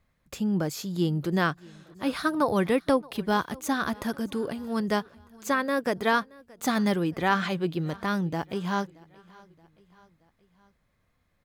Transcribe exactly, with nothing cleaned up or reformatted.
ꯑꯊꯤꯡꯕ ꯑꯁꯤ ꯌꯦꯡꯗꯨꯅ ꯑꯩꯍꯥꯛꯅ ꯑꯣꯔꯗꯔ ꯇꯧꯈꯤꯕ ꯑꯆꯥ ꯑꯊꯛ ꯑꯗꯨ ꯑꯩꯉꯣꯟꯗ ꯆꯥꯅꯒꯗ꯭ꯔꯥ ꯆꯥꯅꯔꯣꯏꯗ꯭ꯔꯥ ꯍꯥꯏꯕꯒꯤ ꯃꯇꯥꯡꯗ ꯑꯩꯍꯥꯛ